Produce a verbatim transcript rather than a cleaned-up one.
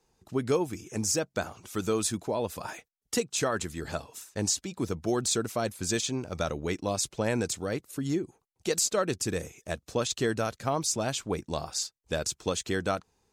Wegovy and Zepbound for those who qualify. Take charge of your health and speak with a board-certified physician about a weight loss plan that's right for you. Get started today at plushcare.com slash weight loss. That's plushcare dot com.